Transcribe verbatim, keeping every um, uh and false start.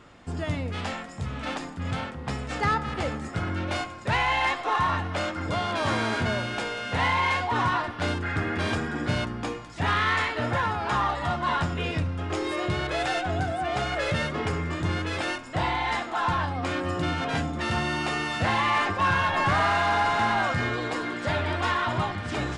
Stay. Stop this. Bad part. Whoa. Bad part. Trying to run all over me. Bad part. Bad part. Oh, tell me why won't you